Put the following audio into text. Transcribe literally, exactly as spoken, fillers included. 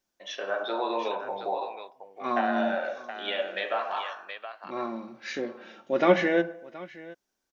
是，但最后都没有通过，嗯，但也没办法，也没办法。嗯，是我当时，我当时。